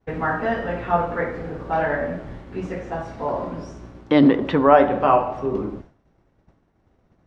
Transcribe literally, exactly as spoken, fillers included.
market, like how to break through the clutter and be successful. And to write about food.